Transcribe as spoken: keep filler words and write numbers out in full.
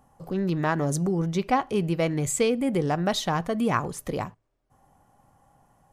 quindi in mano Asburgica e divenne sede dell'ambasciata di Austria.